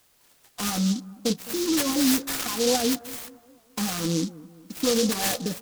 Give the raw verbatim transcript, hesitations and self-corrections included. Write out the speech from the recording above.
Um, the two really highlight um, sort of the, the